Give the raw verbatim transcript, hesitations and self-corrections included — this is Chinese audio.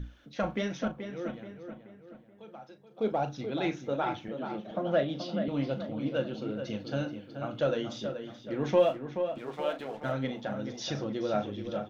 像编像编就是一样，会把这会把几个类似的大学就是框在一起，用一个统一的就是简称，然后叫在一起。比如说比如说比如说就我刚刚跟你讲的这七所帝国大学就叫